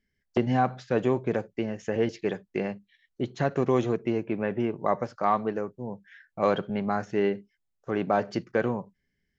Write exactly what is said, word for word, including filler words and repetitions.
जिन्हें आप सजो के रखते हैं, सहेज के रखते हैं। इच्छा तो रोज होती है कि मैं भी वापस गांव में लौटूं और अपनी माँ से थोड़ी बातचीत करूं,